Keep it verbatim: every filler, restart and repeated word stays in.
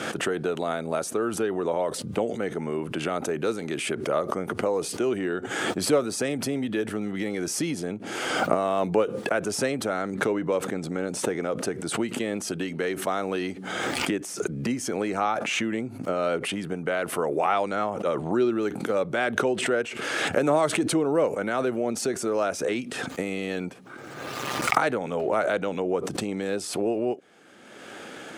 the trade deadline last Thursday where the Hawks don't make a move. DeJounte doesn't get shipped out. Clint Capella's still here. You still have the same team you did from the beginning of the season. Um, but at the same time, Kobe Buffkin's minutes take an uptick this weekend. Saddiq Bey finally gets decently hot shooting. Uh, he's been bad for a while now. A really, really uh, bad cold stretch. And the Hawks get two in a row. And now they've won six of their last eight. And I don't know. I, I don't know what the team is. We'll, we'll